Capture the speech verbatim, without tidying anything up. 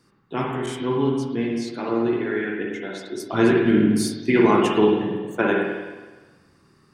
Doctor Schnobel's main scholarly area of interest is Isaac Newton's theological and prophetic